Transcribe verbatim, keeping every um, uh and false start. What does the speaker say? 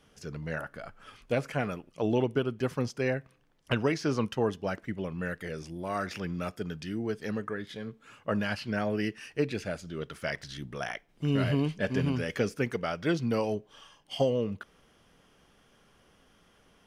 in America. That's kind of a little bit of difference there. And racism towards Black people in America has largely nothing to do with immigration or nationality. It just has to do with the fact that you're Black, mm-hmm, right? At the mm-hmm. end of the day. Because think about it, there's no home